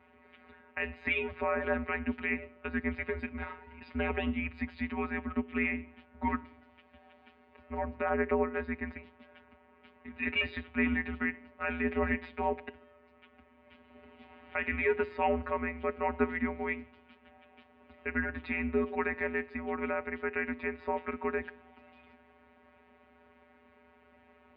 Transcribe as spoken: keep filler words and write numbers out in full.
And same file I'm trying to play. As you can see, Snapdragon eight sixty-two was able to play good. Not bad at all, as you can see. At least it played a little bit, and later on it stopped. I can hear the sound coming, but not the video moving. Let me try to change the codec and let's see what will happen if I try to change software codec.